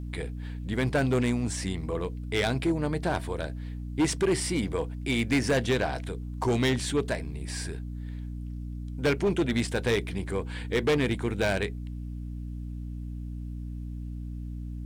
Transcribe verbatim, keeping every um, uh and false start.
diventandone un simbolo e anche una metafora, espressivo ed esagerato come il suo tennis. Dal punto di vista tecnico è bene ricordare